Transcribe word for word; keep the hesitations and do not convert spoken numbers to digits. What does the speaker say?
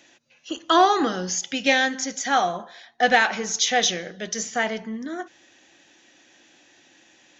He almost began to tell about his treasure, but decided not